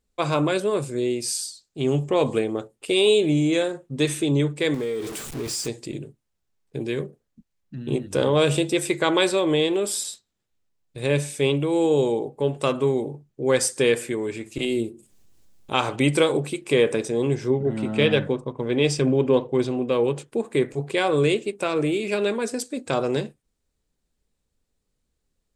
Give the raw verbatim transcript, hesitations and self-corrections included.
Barrar mais uma vez em um problema. Quem iria definir o que é mérito nesse sentido? Entendeu? Então Uhum. a gente ia ficar mais ou menos refém do computador, o S T F hoje, que arbitra o que quer, tá entendendo? Julga o que quer de Ah, acordo com a conveniência, muda uma coisa, muda outra. Por quê? Porque a lei que tá ali já não é mais respeitada, né?